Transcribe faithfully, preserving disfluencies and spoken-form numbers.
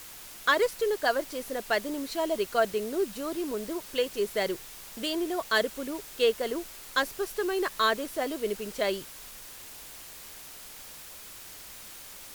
అరెస్టును కవర్ చేసిన పది నిమిషాల రికార్డింగ్ను జ్యూరీ ముందు ప్లే చేశారు, దీనిలో అరుపులు, కేకలు, అస్పష్టమైన ఆదేశాలు వినిపించాయి.